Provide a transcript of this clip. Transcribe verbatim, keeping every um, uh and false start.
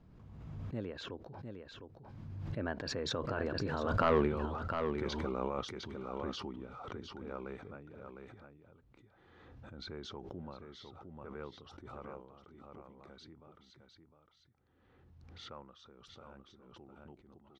Neljäs luku. Neljäs luku. Emäntä seisoo karjan pihalla kalliolla. Kalliolla. Keskellä lastua, keskellä risuja, risuja, lehmän ja lehmän jälkiä. Hän seisoo kumarassa ja veltosti harallaan riippuviin käsivarsi. Saunassa, josta hänkin on tullut nukkumaan.